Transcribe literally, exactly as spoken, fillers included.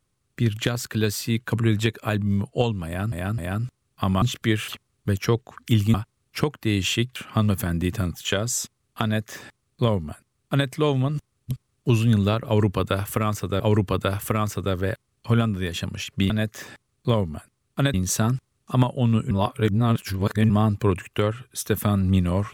bir caz klasiği kabul edilecek albümü olmayan ama hiçbir ve çok ilginç, çok değişik hanımefendiyi tanıtacağız. Annette Louwman. Annette Louwman uzun yıllar Avrupa'da, Fransa'da, Avrupa'da, Fransa'da ve Hollanda'da yaşamış bir Annette Louwman. Annette insan ama onu ünlü prodüktör Stefan Minor